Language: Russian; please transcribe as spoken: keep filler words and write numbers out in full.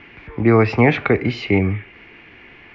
белоснежка и семь